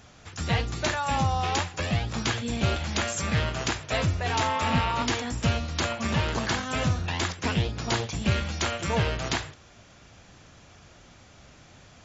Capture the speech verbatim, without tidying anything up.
Espero. Espero.